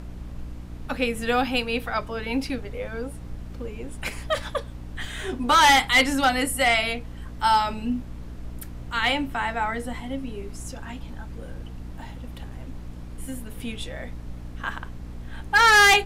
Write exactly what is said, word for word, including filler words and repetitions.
Okay, so don't hate me for uploading two videos, please. But I just want to say, um, I am five hours ahead of you, so I can upload ahead of time. This is the future. Haha. Bye!